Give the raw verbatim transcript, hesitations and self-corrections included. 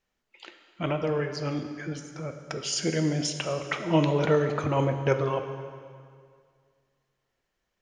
Another reason is that the city missed out on later economic development.